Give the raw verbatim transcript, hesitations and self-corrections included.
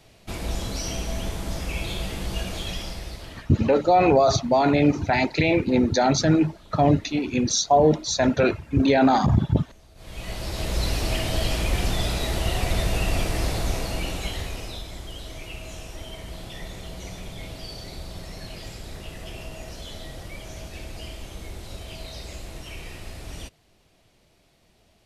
Dugan was born in Franklin in Johnson County in south-central Indiana.